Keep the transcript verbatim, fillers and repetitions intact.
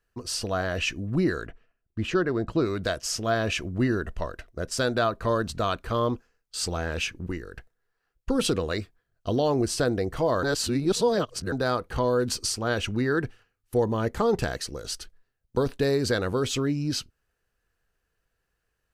slash weird. Be sure to include that slash weird part. That's sendoutcards.com slash weird. Personally, along with sending cards, send out cards slash weird for my contacts list. Birthdays, anniversaries,